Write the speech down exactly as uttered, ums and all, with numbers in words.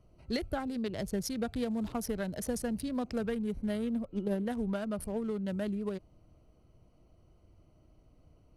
للتعليم الأساسي بقي منحصرا أساسا في مطلبين اثنين لهما مفعول مالي